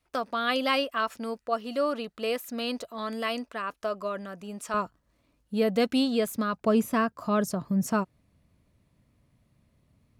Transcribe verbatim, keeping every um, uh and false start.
तपाईँलाई आफ्नो पहिलो रिप्लेसमेन्ट अनलाइन प्राप्त गर्न दिन्छ, यद्यपि यसमा पैसा खर्च हुन्छ।